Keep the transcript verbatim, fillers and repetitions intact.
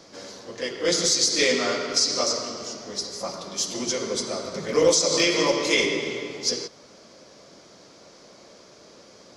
Okay? Questo sistema si basa tutto su questo fatto, distruggere lo Stato, perché loro sapevano che se